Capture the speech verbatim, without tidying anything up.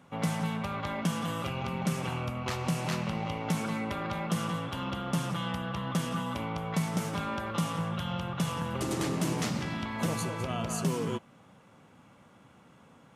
Красота свой.